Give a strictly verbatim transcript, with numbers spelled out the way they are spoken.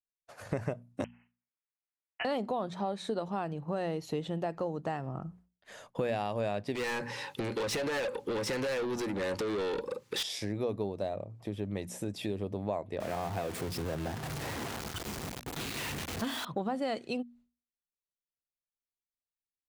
那你逛超市的话，你会随身带购物袋吗？会啊会啊，这边嗯，我现在我现在屋子里面都有十个购物袋了，就是每次去的时候都忘掉，然后还要重新再买。我发现英